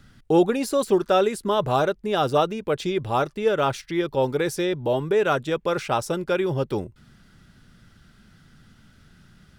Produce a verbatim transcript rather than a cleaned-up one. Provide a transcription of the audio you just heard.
ઓગણીસસો સુડતાલીસમાં ભારતની આઝાદી પછી ભારતીય રાષ્ટ્રીય કોંગ્રેસે બોમ્બે રાજ્ય પર શાસન કર્યું હતું.